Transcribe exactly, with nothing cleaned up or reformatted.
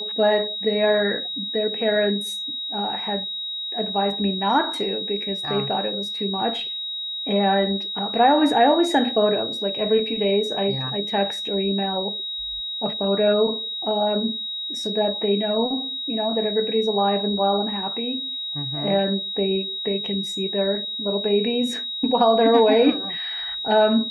but their their parents uh, had advised me not to because they oh. thought it was too much. And uh, but I always I always send photos. Like every few days, I yeah. I text or email a photo um, so that they know, you know, that everybody's alive and well and happy, mm-hmm. and they they can see their little babies while they're away. Um,